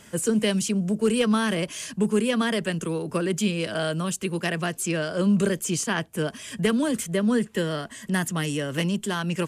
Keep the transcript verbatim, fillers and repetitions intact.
Suntem și în bucurie mare, bucurie mare pentru colegii noștri cu care v-ați îmbrățișat. De mult, de mult n-ați mai venit la microfon.